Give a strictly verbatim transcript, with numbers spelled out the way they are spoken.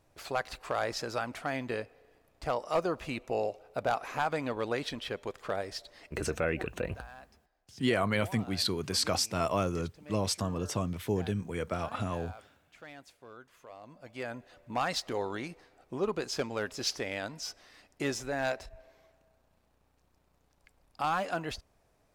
reflect Christ, as I'm trying to tell other people about having a relationship with Christ, it's a very good thing. Yeah, I mean, I think we sort of discussed that either last time or the time before, didn't we, about how transferred from, again, my story, a little bit similar to Stan's, is that I understand